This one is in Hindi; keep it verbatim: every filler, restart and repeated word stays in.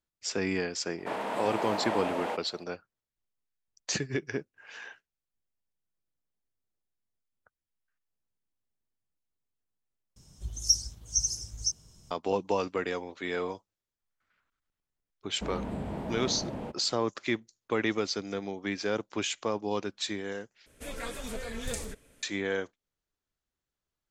सही है सही है। और कौन सी बॉलीवुड पसंद है? हाँ, बहुत बहुत बढ़िया मूवी है वो। पुष्पा। मेरे को साउथ की बड़ी पसंद है मूवीज यार। पुष्पा बहुत अच्छी है। अच्छी है।